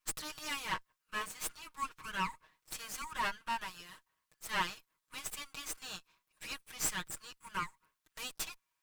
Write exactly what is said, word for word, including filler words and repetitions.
अस्ट्रेलियाया बाजिस्नि बलफोराव सेजौ रान बानायो, जाय वेस्ट इंडिजनि भिभ रिचार्ड्सनि उनाव नैथि